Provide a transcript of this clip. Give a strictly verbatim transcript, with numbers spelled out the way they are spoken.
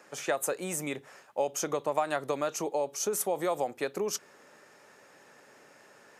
Siace Izmir o przygotowaniach do meczu o przysłowiową pietruszkę.